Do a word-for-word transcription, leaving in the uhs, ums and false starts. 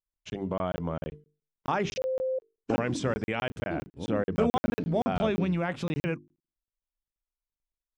by my I. Or I'm sorry, the iPad. Sorry about the one that. that won't uh, play when you actually hit it.